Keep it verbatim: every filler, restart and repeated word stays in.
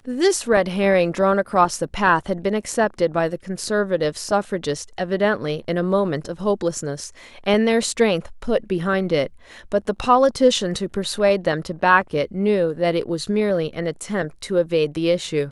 This red herring drawn across the path had been accepted by the conservative suffragists evidently in a moment of hopelessness, and their strength put behind it, but the politicians who persuaded them to back it knew that it was merely an attempt to evade the issue.